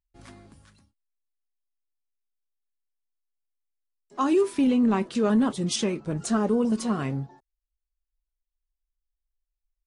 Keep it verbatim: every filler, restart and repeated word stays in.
Are you feeling like you are not in shape and tired all the time?